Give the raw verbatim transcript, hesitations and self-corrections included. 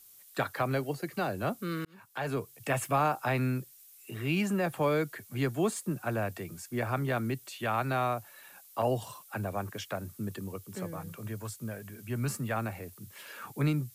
da kam der große Knall, ne? Mhm. Also, das war ein Riesenerfolg. Wir wussten allerdings, wir haben ja mit Jana auch an der Wand gestanden mit dem Rücken zur mhm. Wand. Und wir wussten, wir müssen Jana helfen. Und in